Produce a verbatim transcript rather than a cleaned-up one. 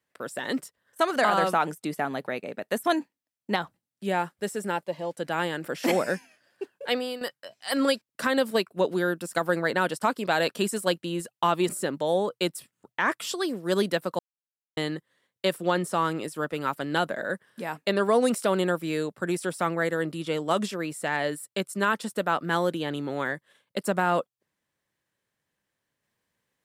percent. Some of their um, other songs do sound like reggae, but this one, no. Yeah, this is not the hill to die on for sure. I mean, and like kind of like what we're discovering right now, just talking about it, cases like these, obvious symbol, it's actually really difficult if one song is ripping off another. Yeah. In the Rolling Stone interview, producer, songwriter, and D J Luxury says it's not just about melody anymore. It's about